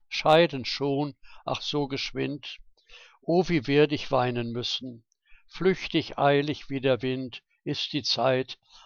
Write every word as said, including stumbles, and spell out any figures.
scheiden schon, ach so geschwind. O, wie werd ich weinen müssen, flüchtig, eilig wie der Wind ist die Zeit,